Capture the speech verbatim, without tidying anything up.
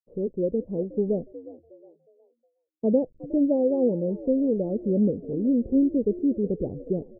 合格的财务顾问。好的，现在让我们深入了解美国运通这个季度的表现。